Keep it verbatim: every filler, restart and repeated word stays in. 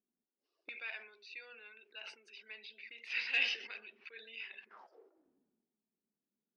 Über Emotionen lassen sich Menschen viel zu leicht manipulieren.